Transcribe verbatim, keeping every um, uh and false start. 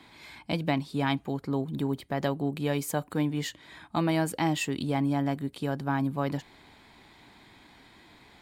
Egyben hiánypótló gyógypedagógiai szakkönyv is, amely az első ilyen jellegű kiadvány Vajda